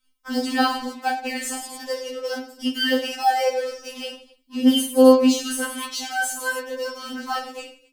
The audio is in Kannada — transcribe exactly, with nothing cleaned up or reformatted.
ಮಂಜುನಾಥ್ ಪಟ್ಟಣ ಸಮೂಹದಲ್ಲಿರುವ ಇತರ ದೇವಾಲಯಗಳೊಂದಿಗೆ ಯುನೆಸ್ಕೋ ವಿಶ್ವ ಸಂರಕ್ಷಣಾ ಸ್ಮಾರಕದ ಭಾಗವಾಗಿದೆ.